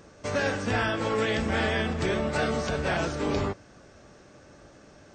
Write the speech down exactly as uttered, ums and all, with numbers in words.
The tambourine man comes and says,